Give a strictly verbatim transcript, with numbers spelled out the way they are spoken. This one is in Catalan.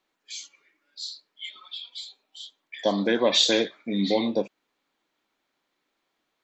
També va ser un bon defensor.